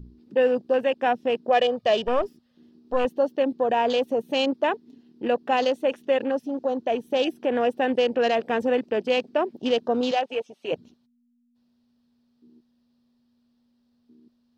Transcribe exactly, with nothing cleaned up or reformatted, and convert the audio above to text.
productos de café cuarenta y dos, puestos temporales sesenta, locales externos cincuenta y seis que no están dentro del alcance del proyecto y de comidas diecisiete.